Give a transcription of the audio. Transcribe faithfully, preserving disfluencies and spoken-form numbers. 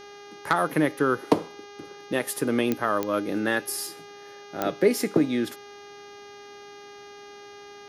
power connector next to the main power lug, and that's uh, basically used